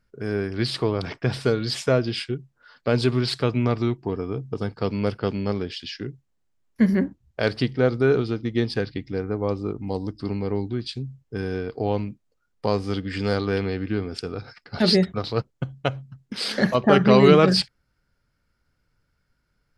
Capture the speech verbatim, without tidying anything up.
Ee, risk olarak dersen risk sadece şu. Bence bu risk kadınlarda yok bu arada. Zaten kadınlar kadınlarla eşleşiyor. Hı hı. Erkeklerde özellikle genç erkeklerde bazı mallık durumları olduğu için e, o an bazıları gücünü ayarlayamayabiliyor mesela karşı Tabii. tarafa. Hatta Tahmin kavgalar ediyorum.